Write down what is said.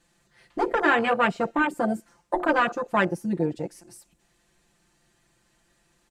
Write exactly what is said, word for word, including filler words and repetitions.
Ne kadar yavaş yaparsanız o kadar çok faydasını göreceksiniz.